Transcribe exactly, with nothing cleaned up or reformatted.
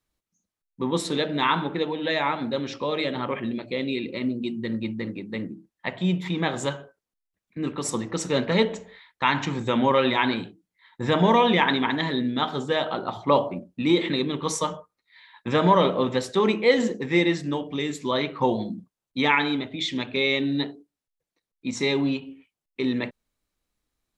بيبص لابن عمه كده بيقول له لا يا عم ده مش قاري، انا هروح لمكاني الامن جدا جدا جدا جدا. اكيد في مغزى من القصه دي. القصه كده انتهت. تعال نشوف ذا مورال يعني ايه. ذا مورال يعني معناها المغزى الاخلاقي. ليه احنا جايبين القصه؟ The moral of the story is there is no place like home. يعني مفيش مكان يساوي المكان